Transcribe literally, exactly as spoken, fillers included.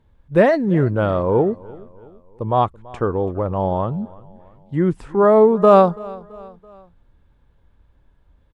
Then, you know," the Mock Turtle went on, "you throw the